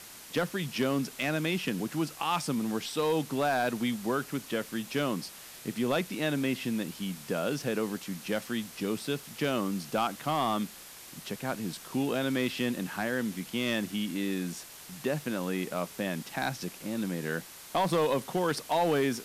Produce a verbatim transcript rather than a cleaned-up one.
Jeffrey Jones Animation, which was awesome, and we're so glad we worked with Jeffrey Jones. If you like the animation that he does, head over to jeffrey joseph jones dot com and check out his cool animation and hire him if you can. He is definitely a fantastic animator. Also, of course, always